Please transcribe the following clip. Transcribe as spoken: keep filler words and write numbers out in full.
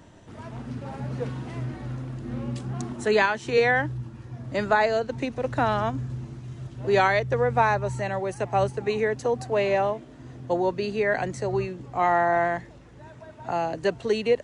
So y'all share, invite other people to come. We are at the Revival Center. We're supposed to be here till twelve, but we'll be here until we are uh, depleted